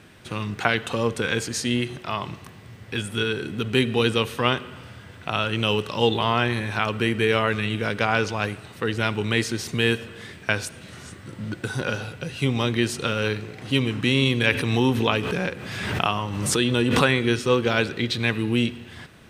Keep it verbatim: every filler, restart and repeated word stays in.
From Pac twelve to S E C um, is the, the big boys up front, uh, you know, with the O-line and how big they are. And then you got guys like, for example, Mason Smith has a, a humongous uh, human being that can move like that. Um, so, you know, you're playing against those guys each and every week.